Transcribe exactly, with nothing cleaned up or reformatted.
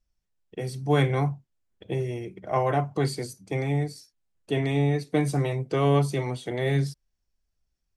Es bueno. Eh, ahora pues es- tienes, tienes pensamientos y emociones